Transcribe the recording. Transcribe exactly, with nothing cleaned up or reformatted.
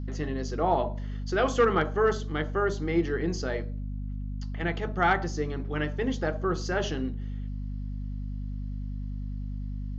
tinnitus at all. So that was sort of my first my first major insight, and I kept practicing. And when I finished that first session,